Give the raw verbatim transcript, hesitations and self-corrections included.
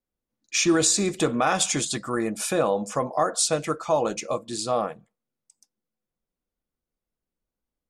She received a master's degree in film from Art Center College of Design.